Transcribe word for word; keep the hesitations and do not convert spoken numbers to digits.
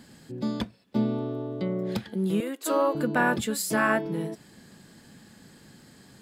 And you talk about your sadness.